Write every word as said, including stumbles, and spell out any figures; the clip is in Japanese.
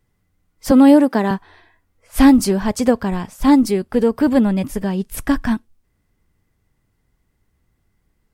その夜からさんじゅうはちどからさんじゅうきゅうどくぶの熱がいつかかん。